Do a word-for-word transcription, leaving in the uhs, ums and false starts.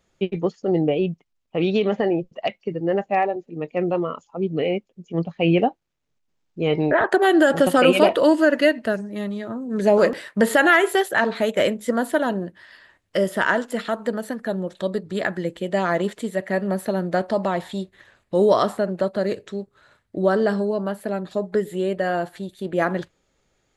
بيبص من بعيد، فبيجي مثلا يتأكد ان انا فعلا في المكان ده مع اصحابي البنات. انت متخيلة يعني؟ لا طبعا ده تصرفات متخيلة. اوفر جدا يعني، اه مزوق. اه. بس انا عايزه اسال حاجه، انت مثلا آه، سالتي حد مثلا كان مرتبط بيه قبل كده، عرفتي اذا كان مثلا ده طبع فيه، هو اصلا ده طريقته، ولا هو مثلا حب زياده فيكي بيعمل